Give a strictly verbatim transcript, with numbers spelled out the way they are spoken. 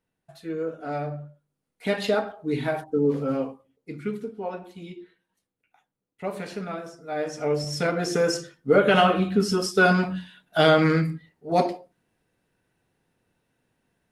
to uh, catch up. We have to uh, improve the quality, professionalize our services, work on our ecosystem. Um, what